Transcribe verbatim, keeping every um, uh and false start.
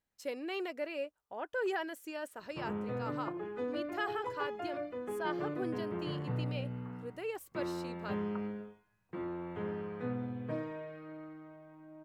चेन्नैनगरे आटोयानस्य सहयात्रिकाः मिथः खाद्यं सहभुञ्जन्ति इति मे हृदयस्पर्शि भाति।